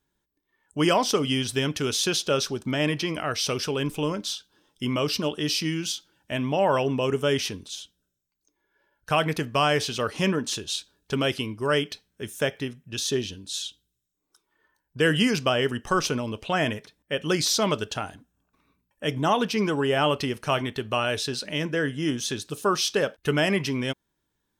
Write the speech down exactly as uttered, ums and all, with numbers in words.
We also use them to assist us with managing our social influence, emotional issues, and moral motivations. Cognitive biases are hindrances to making great, effective decisions. They're used by every person on the planet at least some of the time. Acknowledging the reality of cognitive biases and their use is the first step to managing them.